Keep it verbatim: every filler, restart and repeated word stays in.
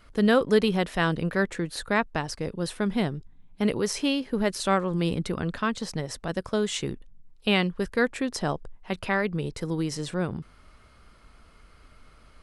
The note Liddy had found in Gertrude's scrap basket was from him, and it was he who had startled me into unconsciousness by the clothes chute, and, with Gertrude's help, had carried me to Louise's room.